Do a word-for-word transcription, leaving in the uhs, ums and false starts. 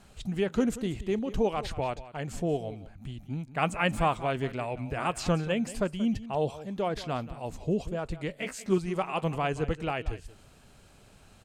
wir künftig dem Motorradsport ein Forum bieten. Ganz einfach, weil wir glauben, der hat es schon längst verdient, auch in Deutschland auf hochwertige, exklusive Art und Weise begleitet